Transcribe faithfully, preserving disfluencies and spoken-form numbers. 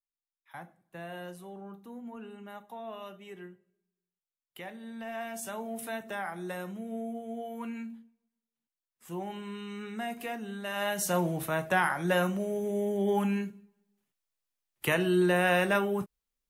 حتى زرتم المقابر كلا سوف تعلمون ثم كلا سوف تعلمون كلا لو